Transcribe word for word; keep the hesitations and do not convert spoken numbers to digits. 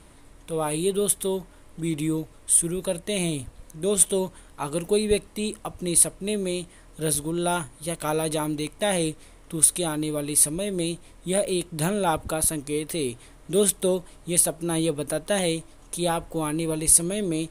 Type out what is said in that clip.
तो आइए दोस्तों वीडियो शुरू करते हैं। दोस्तों, अगर कोई व्यक्ति अपने सपने में रसगुल्ला या काला जाम देखता है तो उसके आने वाले समय में यह एक धन लाभ का संकेत है। दोस्तों, यह सपना यह बताता है कि आपको आने वाले समय में